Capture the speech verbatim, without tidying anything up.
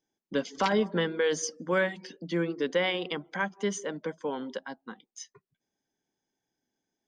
The five members worked during the day and practiced and performed at night.